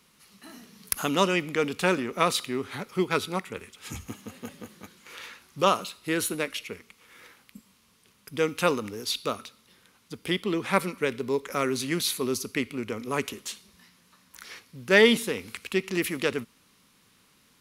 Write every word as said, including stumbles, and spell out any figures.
I'm not even going to tell you, ask you who has not read it. But here's the next trick. Don't tell them this, but the people who haven't read the book are as useful as the people who don't like it. They think, particularly if you get a